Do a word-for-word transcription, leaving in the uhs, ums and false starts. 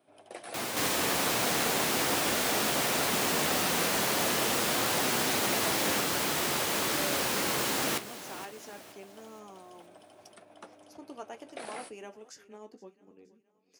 Ένα Charizard και ένα... Στον το γατάκι από την ομάδα πύραυλο, ξεχνάω τι Pokémon είναι.